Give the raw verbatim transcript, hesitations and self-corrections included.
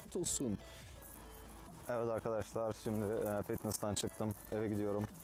tutulsun. Evet arkadaşlar, şimdi fitness'tan çıktım. Eve gidiyorum.